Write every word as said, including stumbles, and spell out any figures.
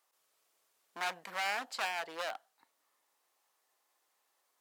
Madhvacharya.